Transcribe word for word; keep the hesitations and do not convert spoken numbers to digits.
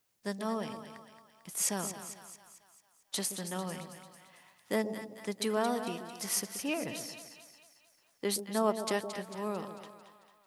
the knowing itself, just the knowing, then the duality disappears. There's no objective world.